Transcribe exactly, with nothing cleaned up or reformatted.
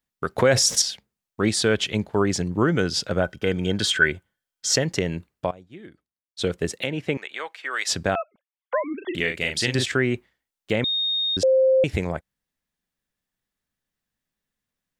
Requests, research, inquiries, and rumors about the gaming industry sent in by you. So if there's anything that you're curious about, video games industry, game, anything like